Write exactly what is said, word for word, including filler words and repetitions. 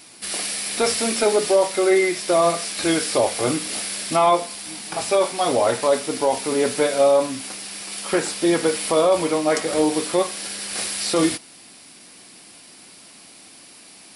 just until the broccoli starts to soften. Now, myself and my wife like the broccoli a bit um, crispy, a bit firm. We don't like it overcooked. So